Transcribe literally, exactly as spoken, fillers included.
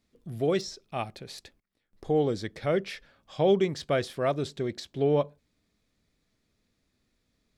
Voice artist. Paul is a coach, holding space for others to explore